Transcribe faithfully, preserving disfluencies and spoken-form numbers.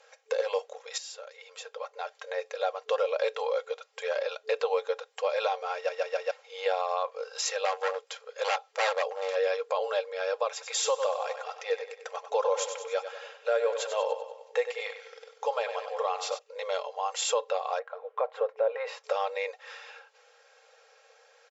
että elokuvissa ihmiset ovat näyttäneet elävän todella etuoikeutettuja, etuoikeutettua elämää ja, ja, ja, ja, ja siellä on voinut elää päiväunia ja jopa unelmia ja varsinkin sota-aikaan tietenkin tämä korostuu. Ja Leo Joutseno teki komeimman uransa nimenomaan sota-aikaan. Kun katsoo tätä listaa, niin